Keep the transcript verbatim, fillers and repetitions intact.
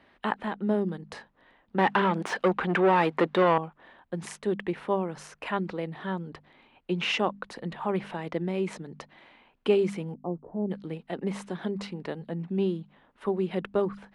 At that moment, my aunt opened wide the door and stood before us, candle in hand, in shocked and horrified amazement, gazing alternately at Mister Huntingdon and me, for we had both